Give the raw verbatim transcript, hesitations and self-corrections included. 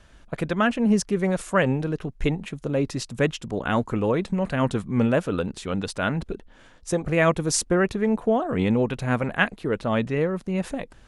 I could imagine he's giving a friend a little pinch of the latest vegetable alkaloid, not out of malevolence, you understand, but simply out of a spirit of inquiry in order to have an accurate idea of the effect.